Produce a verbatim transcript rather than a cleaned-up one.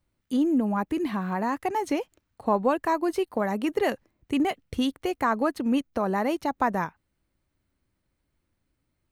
ᱤᱧ ᱱᱚᱣᱟᱛᱮᱧ ᱦᱟᱦᱟᱲᱟ ᱟᱠᱟᱱᱟ ᱡᱮ ᱠᱷᱚᱵᱚᱨ ᱠᱟᱜᱚᱡᱤ ᱠᱚᱲᱟ ᱜᱤᱫᱽᱨᱟᱹ ᱛᱤᱱᱟᱹᱜ ᱴᱷᱤᱠ ᱛᱮ ᱠᱟᱜᱚᱡᱽ ᱢᱤᱫ ᱛᱚᱞᱟ ᱨᱮᱭ ᱪᱟᱯᱟᱫᱟ ᱾